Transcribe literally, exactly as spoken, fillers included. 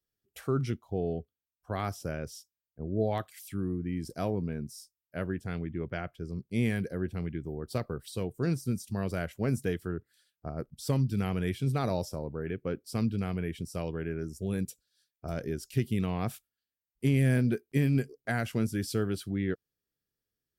liturgical process and walk through these elements every time we do a baptism and every time we do the Lord's Supper. So for instance, tomorrow's Ash Wednesday for uh, some denominations, not all celebrate it, but some denominations celebrate it as Lent uh, is kicking off. And in Ash Wednesday service, we